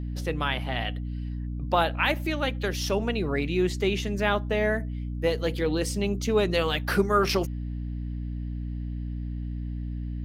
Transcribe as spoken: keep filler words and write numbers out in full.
in my head, but I feel like there's so many radio stations out there that like you're listening to it and they're like commercial